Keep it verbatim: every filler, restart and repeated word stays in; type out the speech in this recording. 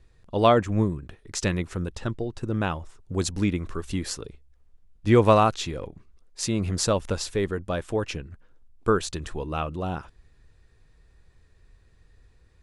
A large wound, extending from the temple to the mouth, was bleeding profusely. Diavolaccio, seeing himself thus favored by fortune, burst into a loud laugh.